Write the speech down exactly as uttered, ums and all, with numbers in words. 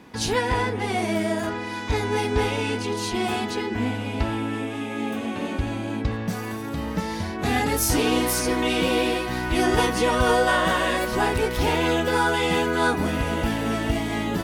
treadmill, and they made you change your name. And it seems to me you lived your life like a candle in the wind.